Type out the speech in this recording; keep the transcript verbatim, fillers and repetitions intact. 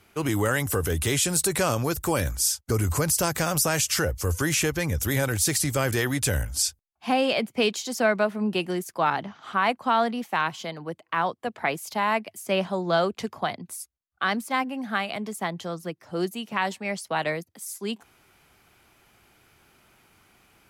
you'll be wearing for vacations to come with Quince. Go to quince.com slash trip for free shipping and three sixty-five day returns. Hey, it's Paige DeSorbo from Giggly Squad. High quality fashion without the price tag. Say hello to Quince. I'm snagging high-end essentials like cozy cashmere sweaters, sleek